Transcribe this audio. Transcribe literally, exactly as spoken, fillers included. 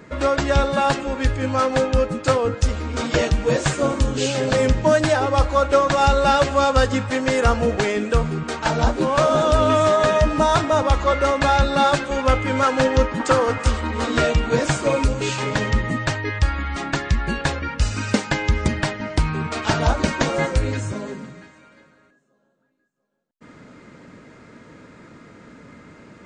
Dobyala mu bipima mu butoti yegwe solution imponya abakodo balavu abagipimira mu bwendo oh, mama bakodo balavu bapima mu butoti yegwe solution I love you for a reason.